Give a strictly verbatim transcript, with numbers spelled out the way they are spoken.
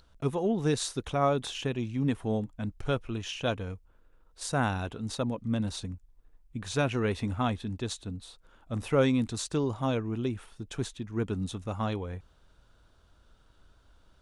Over all this the clouds shed a uniform and purplish shadow, sad and somewhat menacing, exaggerating height and distance, and throwing into still higher relief the twisted ribbons of the highway.